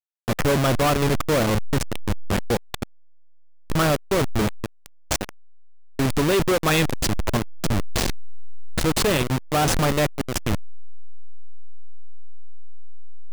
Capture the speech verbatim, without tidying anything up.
I told my body in a toy, I insisted on my force. My authority it was the labor of my infancy upon the so saying, he clasped my neck with his